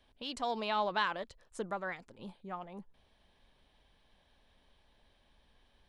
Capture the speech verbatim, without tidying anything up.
He told me all about it, said Brother Anthony, yawning.